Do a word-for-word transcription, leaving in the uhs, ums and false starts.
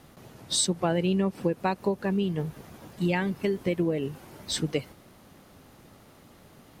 Su padrino fue Paco Camino y Ángel Teruel, su testigo.